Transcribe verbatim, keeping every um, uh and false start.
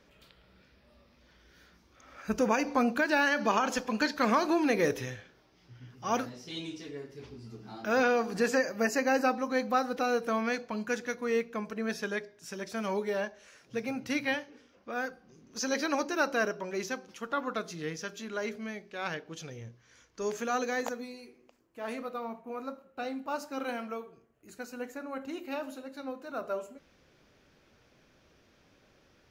तो भाई पंकज आए हैं बाहर से। पंकज कहाँ घूमने गए थे? और ऐसे ही नीचे गए थे कुछ दुकान। जैसे वैसे गाइस आप लोग को एक बात बता देता हूँ मैं, पंकज का कोई एक कंपनी में सिलेक्ट सिलेक्शन हो गया है, लेकिन ठीक है सिलेक्शन होते रहता है। पंकज ये सब छोटा मोटा चीज़ है, ये सब चीज़ लाइफ में क्या है, कुछ नहीं है। तो फिलहाल गाइस अभी क्या ही बताऊँ आपको, मतलब टाइम पास कर रहे हैं हम लोग। इसका सिलेक्शन हुआ, ठीक है, वो सिलेक्शन होते रहता है उसमें।